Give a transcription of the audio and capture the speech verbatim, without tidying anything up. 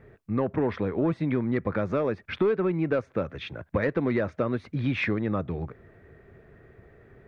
Но прошлой осенью мне показалось, что этого недостаточно, поэтому я останусь еще ненадолго.